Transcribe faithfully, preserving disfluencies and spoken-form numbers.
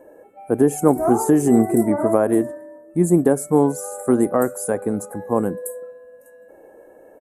Additional precision can be provided using decimals for the arcseconds component.